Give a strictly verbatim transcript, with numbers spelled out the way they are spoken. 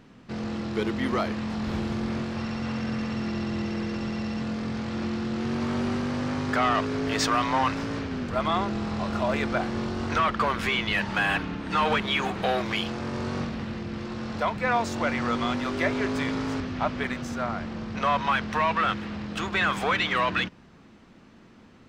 Better be right. Carl, it's Ramon. Ramon, I'll call you back. Not convenient, man. Not when you owe me. Don't get all sweaty, Ramon. You'll get your dues. I've been inside. Not my problem. You've been avoiding your obligation.